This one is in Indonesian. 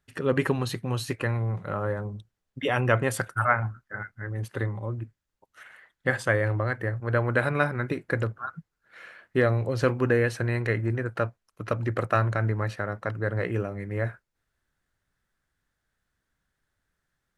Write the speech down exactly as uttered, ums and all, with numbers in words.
Lebih ke musik-musik yang eh, yang dianggapnya sekarang ya, mainstream. Oh gitu. Ya sayang banget ya. Mudah-mudahan lah nanti ke depan yang unsur budaya seni yang kayak gini tetap tetap dipertahankan di masyarakat biar nggak hilang ini ya.